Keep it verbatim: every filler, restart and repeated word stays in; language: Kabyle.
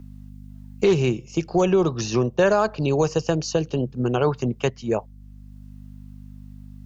Ihi, tikwal ur gezzunt ara akken iwata tamsalt n tmenɣiwt n Katiya.